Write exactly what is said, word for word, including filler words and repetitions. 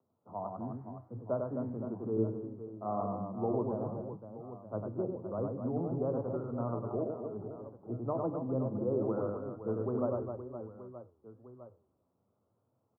caution, especially since it is um, lower than type of game, right? You only get a certain amount of goals. It's not like the N B A where there's way like